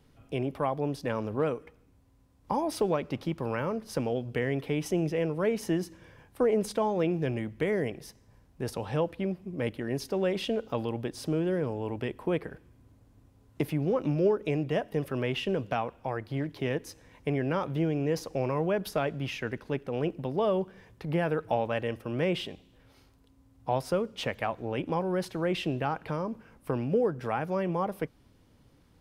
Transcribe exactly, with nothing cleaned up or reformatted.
any problems down the road. I also like to keep around some old bearing casings and races for installing the new bearings. This will help you make your installation a little bit smoother and a little bit quicker. If you want more in-depth information about our gear kits and you're not viewing this on our website, be sure to click the link below to gather all that information. Also, check out late model restoration dot com for more driveline modifications.